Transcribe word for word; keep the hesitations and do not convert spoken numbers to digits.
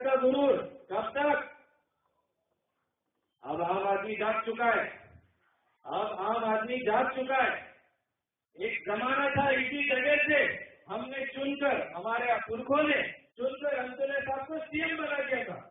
का गुरूर कब तक? अब आम आदमी जाग चुका है, अब आम आदमी जाग चुका है। एक जमाना था इसी जगह से हमने चुनकर, हमारे पुरखों ने चुनकर अंतुले साहब को सीएम बना दिया था।